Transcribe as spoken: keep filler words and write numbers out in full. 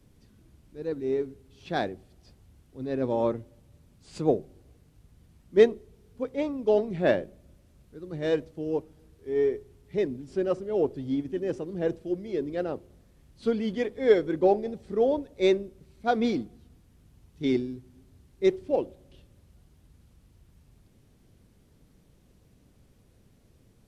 när det blev kärvt och när det var svårt. Men på en gång här, med de här två eh, händelserna som jag återgivit, eller nästan de här två meningarna, så ligger övergången från en familj till ett folk.